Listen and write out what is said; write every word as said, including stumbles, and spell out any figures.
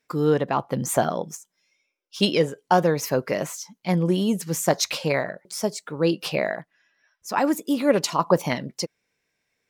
good about themselves. He is others-focused and leads with such care, such great care. So I was eager to talk with him, to